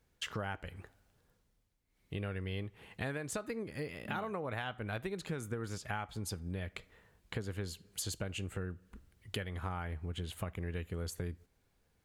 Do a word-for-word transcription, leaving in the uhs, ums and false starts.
scrapping. You know what I mean? And then something, I don't know what happened. I think it's because there was this absence of Nick because of his suspension for getting high, which is fucking ridiculous. They